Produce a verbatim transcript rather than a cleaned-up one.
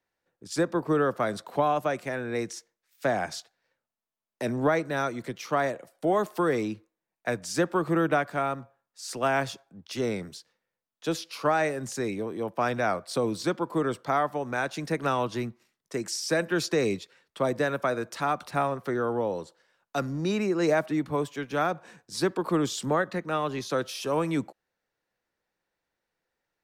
ZipRecruiter finds qualified candidates fast. And right now, you can try it for free at ZipRecruiter.com slash James. Just try it and see. You'll, you'll find out. So ZipRecruiter's powerful matching technology takes center stage to identify the top talent for your roles. Immediately after you post your job, ZipRecruiter's smart technology starts showing you